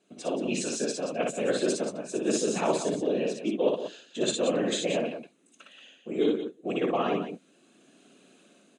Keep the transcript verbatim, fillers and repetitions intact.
Until the Mises system, that's their system. I said, this is how simple it is. People just don't understand it. When you're, when you're buying